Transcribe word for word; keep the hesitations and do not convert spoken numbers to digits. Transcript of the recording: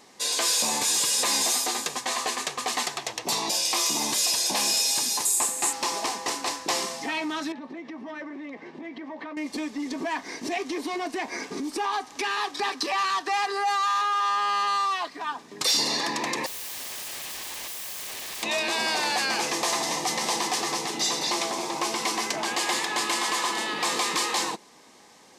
Thank you for everything. Thank you for coming to Japan. Thank you so much.